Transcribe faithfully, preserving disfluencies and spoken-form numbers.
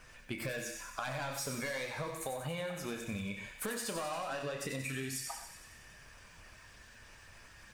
because I have some very helpful hands with me. First of all, I'd like to introduce